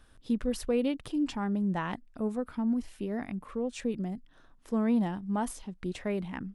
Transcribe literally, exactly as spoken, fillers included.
He persuaded King Charming that, overcome with fear and cruel treatment, Florina must have betrayed him.